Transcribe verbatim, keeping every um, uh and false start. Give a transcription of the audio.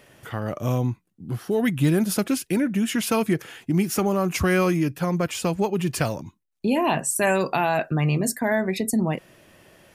Kara, um, before we get into stuff, just introduce yourself. You you meet someone on trail, you tell them about yourself. What would you tell them? Yeah. So uh, my name is Kara Richardson White.